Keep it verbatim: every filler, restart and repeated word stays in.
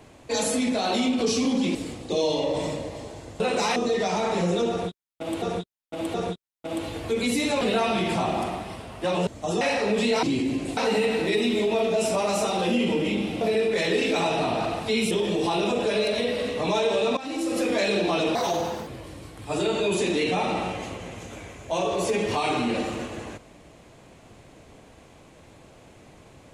असली तालीम को शुरू की तो हज़रत आयशा ने कहा कि हजरत, तो किसी ने नाम लिखा, जब हजरत मुझे याद है मेरी उम्र दस बारह साल नहीं होगी, मैंने पहले ही कहा था कि जो मुखालफत करेंगे हमारे उलमा ही सबसे पहले मुखालफत। हजरत ने उसे देखा और उसे फाड़ दिया।